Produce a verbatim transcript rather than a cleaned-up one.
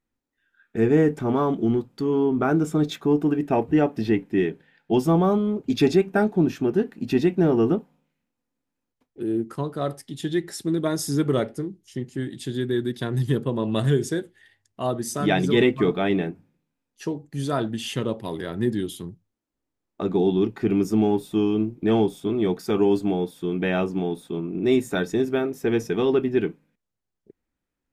Evet, tamam, unuttum. Ben de sana çikolatalı bir tatlı yap diyecektim. O zaman içecekten konuşmadık. İçecek ne alalım? Ee, kanka artık içecek kısmını ben size bıraktım. Çünkü içeceği de evde kendim yapamam maalesef. Abi sen Yani bize o gerek yok, zaman aynen. çok güzel bir şarap al ya. Ne diyorsun? Aga olur, kırmızı mı olsun, ne olsun, yoksa roz mu olsun, beyaz mı olsun, ne isterseniz ben seve seve alabilirim.